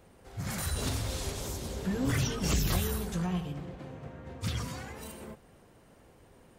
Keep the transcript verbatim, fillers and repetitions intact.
Blue team slain the dragon.